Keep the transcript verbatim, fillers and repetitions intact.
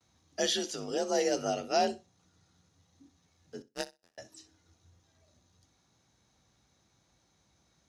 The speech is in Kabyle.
Acu tebɣiḍ ay aderɣal?